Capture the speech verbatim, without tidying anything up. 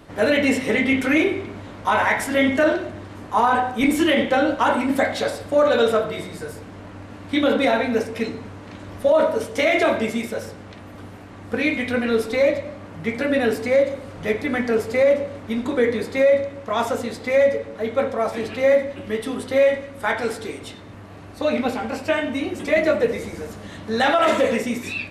whether it is hereditary or accidental or incidental or infectious, four levels of diseases. He must be having the skill. Fourth stage of diseases: predeterminal stage, determinal stage, detrimental stage, incubative stage, processive stage, hyperprocessive stage, mature stage, fatal stage. So he must understand the stage of the diseases, level of the disease.